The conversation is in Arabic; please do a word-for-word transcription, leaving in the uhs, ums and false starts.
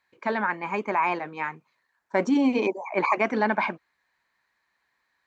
بيتكلم عن نهاية العالم يعني، فدي الحاجات اللي أنا باحب